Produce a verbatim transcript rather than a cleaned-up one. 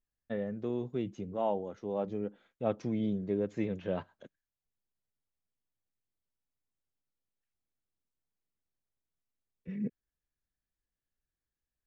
的人都会警告我说，就是要注意你这个自行车。